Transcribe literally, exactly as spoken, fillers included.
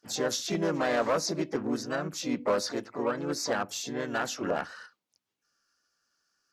Ćeršćiny maja wosebity wuznam při posrědkowanju serbšćiny na šulach.